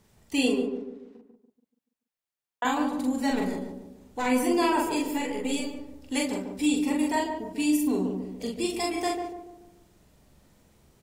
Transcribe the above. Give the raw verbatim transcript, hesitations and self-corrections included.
تاني round to the middle. وعايزين نعرف ايه الفرق بين letter P capital و P small. ال P capital